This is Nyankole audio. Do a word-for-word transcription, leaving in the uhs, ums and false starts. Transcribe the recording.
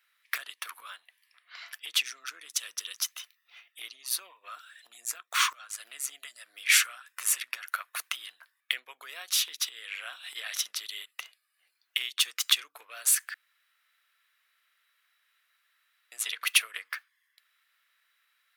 kare turwane. Ekijunjure kyagira kiti erizooba ninza kushwaza n'ezindi enyamaishwa tizirigaruka kutiina. Embogo yakishekyerera yakigira eti ekyo tikirikubaasika nzire kukyoreka.